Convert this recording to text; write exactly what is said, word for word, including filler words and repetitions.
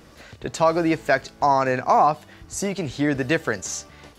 to toggle the effect on and off so you can hear the difference.